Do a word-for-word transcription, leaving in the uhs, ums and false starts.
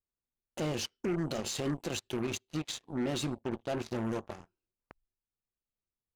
És un dels centres turístics més importants d'Europa.